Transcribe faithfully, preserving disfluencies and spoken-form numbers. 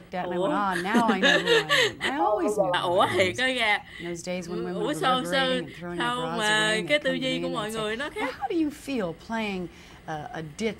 and I went, oh, now I know who I am. I always knew. Ủa thiệt đó ra. Those days when women were liberating and throwing their bras away. Cái tư duy của mọi người nó khác. How do you feel playing a, a ditch